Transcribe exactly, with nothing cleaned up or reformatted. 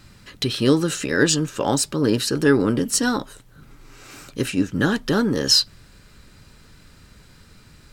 to heal the fears and false beliefs of their wounded self. If you've not done this,